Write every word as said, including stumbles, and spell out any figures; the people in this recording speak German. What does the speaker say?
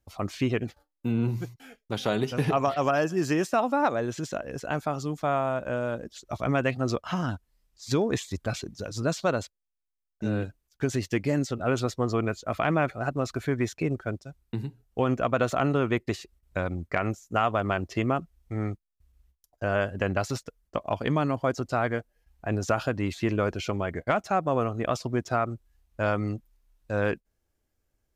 von vielen. Mhm, wahrscheinlich. aber aber sie ist auch wahr, weil es ist, ist einfach super, äh, auf einmal denkt man so, ah, so ist das, also das war das mhm. äh, künstliche Intelligenz und alles, was man so jetzt, auf einmal hat man das Gefühl, wie es gehen könnte. Mhm. Und aber das andere wirklich ähm, ganz nah bei meinem Thema, mh, äh, denn das ist doch auch immer noch heutzutage eine Sache, die viele Leute schon mal gehört haben, aber noch nie ausprobiert haben. Ähm, äh,